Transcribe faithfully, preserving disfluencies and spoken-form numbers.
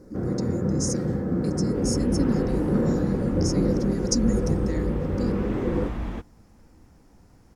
we're doing this. So it's in Cincinnati, Ohio, so you have to be able to make it there. But